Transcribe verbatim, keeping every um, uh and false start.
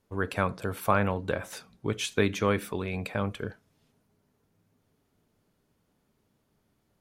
recount their final death, which they joyfully encounter.